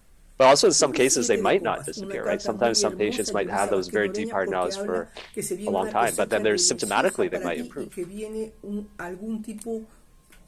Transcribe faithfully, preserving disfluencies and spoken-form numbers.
But also in some cases, they might not disappear, right? Sometimes some patients might have those very deep hard no's for a long time, but then there's symptomatically they might improve.